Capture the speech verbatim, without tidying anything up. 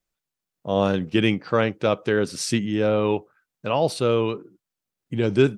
on getting cranked up there as a C E O. And also, you know, th-